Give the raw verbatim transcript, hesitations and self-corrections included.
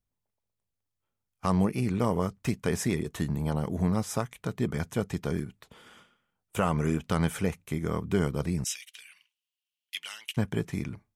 Han mår illa av att titta i serietidningarna och hon har sagt att det är bättre att titta ut. Framrutan är fläckig av dödade insekter. Ibland knäpper det till